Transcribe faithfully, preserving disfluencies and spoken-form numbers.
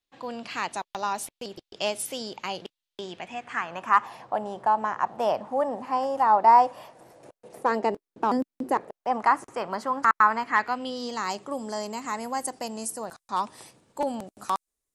กุลค่ะจากปล ซี ดี เอส ซี ไอ ดี ประเทศไทยนะคะวันนี้ก็มาอัปเดตหุ้นให้เราได้ฟังกันต่อจาก เอ็ม เก้าสิบเจ็ด เมื่อช่วงเช้านะคะก็มีหลายกลุ่มเลยนะคะไม่ว่าจะเป็นในส่วนของกลุ่มของ